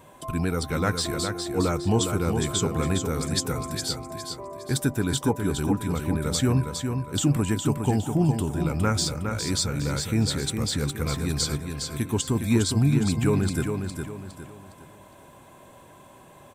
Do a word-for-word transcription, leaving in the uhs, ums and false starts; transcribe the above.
primeras galaxias o la atmósfera de exoplanetas distantes. Este telescopio de última generación es un proyecto conjunto de la NASA, la E S A y la Agencia Espacial Canadiense que costó diez mil millones de dólares.